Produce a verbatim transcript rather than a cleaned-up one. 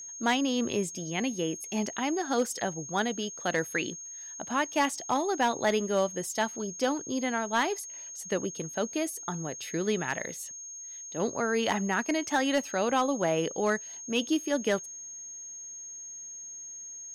My name is Deanna Yates, and I'm the host of Wanna Be Clutter-Free, a podcast all about letting go of the stuff we don't need in our lives so that we can focus on what truly matters. Don't worry, I'm not going to tell you to throw it all away or make you feel guilty.